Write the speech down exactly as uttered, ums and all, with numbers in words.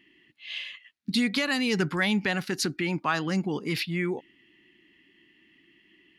Do you get any of the brain benefits of being bilingual if you